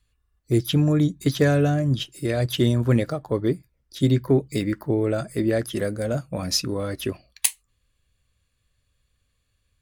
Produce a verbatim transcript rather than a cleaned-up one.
Ekimuli ekya langi eya kyenvu ne kakobe kiriko ebikoola ebya kiragala wansi waakyo.